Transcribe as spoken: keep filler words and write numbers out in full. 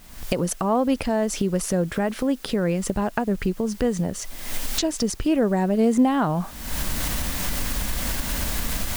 It was all because he was so dreadfully curious about other people's business, just as Peter Rabbit is now.